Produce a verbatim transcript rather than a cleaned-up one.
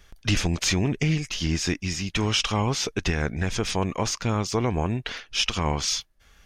Die Funktion erhielt Jesse Isidor Strauß, der Neffe von Oskar Solomon Strauß.